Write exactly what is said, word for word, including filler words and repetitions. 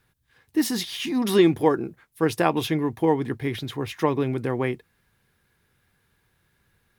This is hugely important for establishing rapport with your patients who are struggling with their weight.